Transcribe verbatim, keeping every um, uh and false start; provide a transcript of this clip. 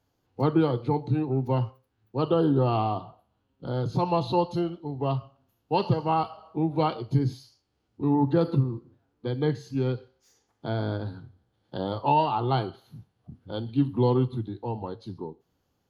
whether you are jumping over, whether you are uh, somersaulting over, whatever over it is, we will get to the next year uh, uh, all alive and give glory to the Almighty God.